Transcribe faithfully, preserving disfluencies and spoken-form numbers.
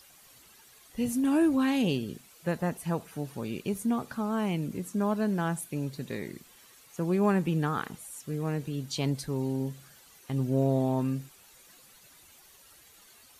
There's no way that that's helpful for you. It's not kind. It's not a nice thing to do. So we want to be nice. We want to be gentle and warm.